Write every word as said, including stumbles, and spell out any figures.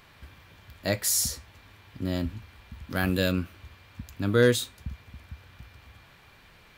X, and then random numbers.